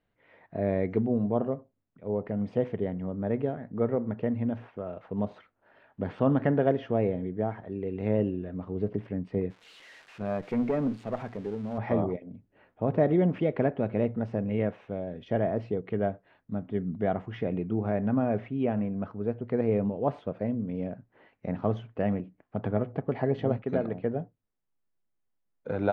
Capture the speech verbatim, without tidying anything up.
آه، جابوه من بره. هو كان مسافر يعني، هو لما رجع جرب مكان هنا في في مصر. بس هو المكان ده غالي شوية يعني، بيبيع ال- اللي هي المخبوزات الفرنسية. فكان جامد الصراحة، كان بيقولوا إن هو حلو اه. يعني. هو تقريبا في أكلات وأكلات مثلا اللي هي في شرق آسيا وكده ما بت- بيعرفوش يقلدوها، إنما في يعني المخبوزات وكده هي وصفة، فاهم هي يعني خلاص بتتعمل. فأنت جربت تاكل حاجة شبه كده ممكن قبل اه. كده؟ لا